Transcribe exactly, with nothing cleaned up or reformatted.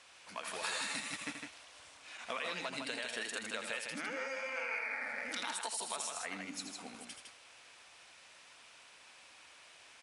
Mal vor. Aber irgendwann hinterher stelle ich dann wieder fest, lass doch sowas sein in Zukunft.